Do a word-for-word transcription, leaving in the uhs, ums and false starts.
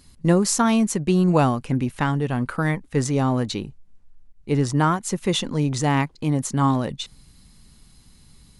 No science of being well can be founded on current physiology. It is not sufficiently exact in its knowledge.